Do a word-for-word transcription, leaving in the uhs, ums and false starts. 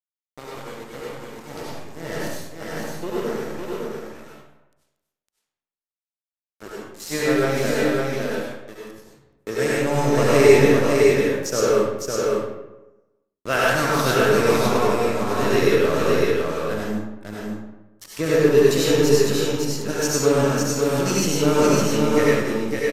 So, so that confident and, and give it a chance, that's the one, that's the one,